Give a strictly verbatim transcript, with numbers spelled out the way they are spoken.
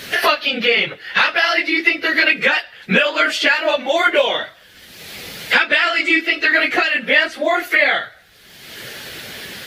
fucking game. How badly do you think they're gonna gut Middle-earth's Shadow of Mordor? How badly do you think they're gonna cut Advanced Warfare?